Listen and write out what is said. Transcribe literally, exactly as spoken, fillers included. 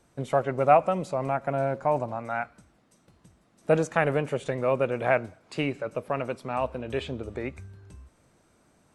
constructed without them, so I'm not going to call them on that. That is kind of interesting, though, that it had teeth at the front of its mouth in addition to the beak.